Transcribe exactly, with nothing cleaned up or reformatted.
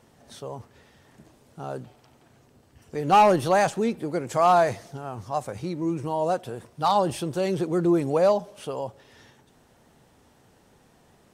So uh, we acknowledged last week that we're going to try, uh, off of Hebrews and all that, to acknowledge some things that we're doing well. So